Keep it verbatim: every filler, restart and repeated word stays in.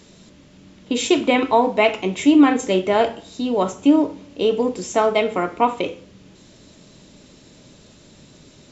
He shipped them all back and three months later he was still able to sell them for a profit.